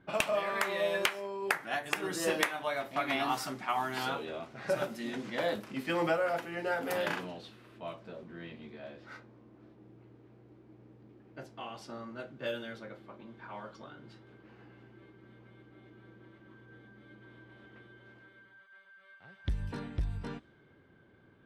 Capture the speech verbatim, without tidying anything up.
There he is. Back is the recipient of like a fucking hey, awesome power nap. So, yeah. What's up, dude? Good. You feeling better after your nap, man? I had the most fucked up dream, you guys. That's awesome. That bed in there is like a fucking power cleanse.